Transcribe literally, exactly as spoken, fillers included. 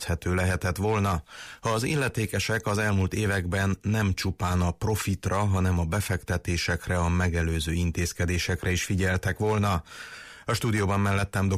érthető lehetett volna, ha az illetékesek az elmúlt években nem csupán a profitra, hanem a befektetésekre, a megelőző intézkedésekre is figyeltek volna. A stúdióban mellettem